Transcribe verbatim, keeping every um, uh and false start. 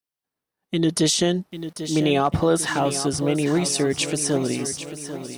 In addition, Minneapolis houses many research facilities.